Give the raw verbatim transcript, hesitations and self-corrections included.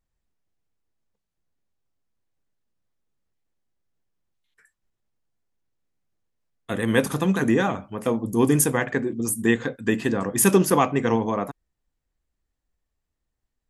अरे मैं तो खत्म कर दिया। मतलब दो दिन से बैठ के बस देख देखे जा रहा हूँ, इससे तुमसे बात नहीं करो हो रहा था।